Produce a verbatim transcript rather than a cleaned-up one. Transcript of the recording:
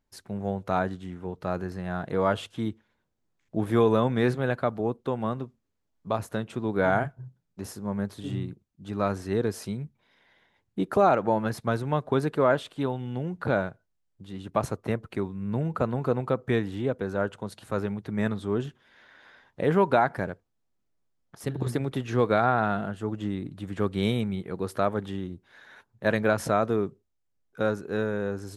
com vontade de voltar a desenhar. Eu acho que o violão mesmo, ele acabou tomando bastante o lugar desses momentos de, de lazer, assim. E claro, bom, mas, mas uma coisa que eu acho que eu nunca, de, de passatempo, que eu nunca, nunca, nunca perdi, apesar de conseguir fazer muito menos hoje, é jogar, cara. Sempre gostei Uhum. muito de jogar jogo de, de videogame, eu gostava de. Era engraçado.